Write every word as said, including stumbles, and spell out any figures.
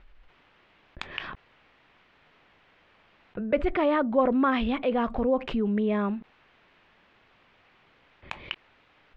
Mbĩtĩka ya Gor Mahia ĩgakorwo Kiumia.